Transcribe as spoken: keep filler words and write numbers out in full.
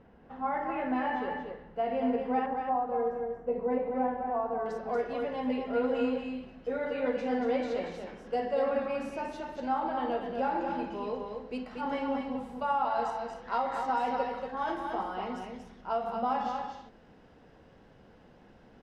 Hardly imagine that in the grandfathers, the great-grandfathers, or even in the early, earlier generations, that there would be such a phenomenon of young people becoming huffaz outside the confines of much